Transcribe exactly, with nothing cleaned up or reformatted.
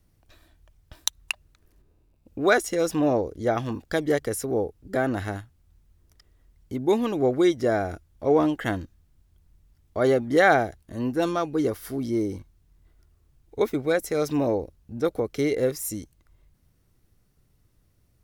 West Hills Mall yɛ ahomkabea kɛse wɔ Ghana ha. Ibohu no wɔ Wagye a ɔwɔ Nkran. Ɔyɛ bea a ndzɛmba bɔ yɛ fuw yie. Ofi West Hills Mall dze kɔ K F C.